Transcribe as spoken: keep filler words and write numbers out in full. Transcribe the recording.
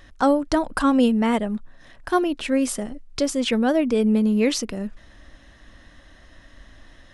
Oh, don't call me madam. Call me Teresa, just as your mother did many years ago.